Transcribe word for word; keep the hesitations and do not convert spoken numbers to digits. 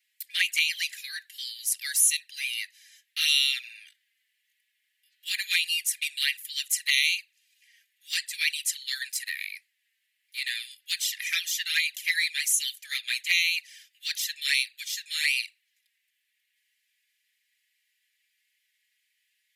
my daily card pulls are simply, um, what do I need to be mindful of today? What do I need to learn today? You know, what should, how should I carry myself throughout my day? What should my, what should my